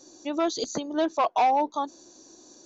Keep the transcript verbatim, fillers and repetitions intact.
universe is similar for all continuous